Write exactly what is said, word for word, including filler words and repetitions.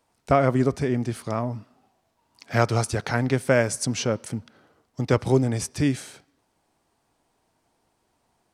Da erwiderte ihm die Frau: Herr, du hast ja kein Gefäß zum Schöpfen und der Brunnen ist tief.